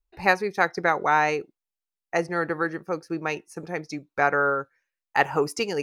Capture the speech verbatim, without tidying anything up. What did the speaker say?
As we've talked about why, as neurodivergent folks, we might sometimes do better at hosting. Like